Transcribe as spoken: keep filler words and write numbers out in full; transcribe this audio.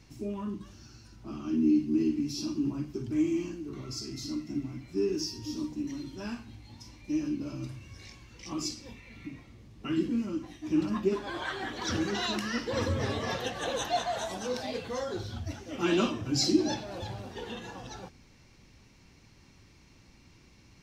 form. Uh, I need maybe something like the band, or I'll say something like this, or something like that. And uh, I'll say, are you gonna, can I get permission? I'm listening to Curtis. I know, I see that.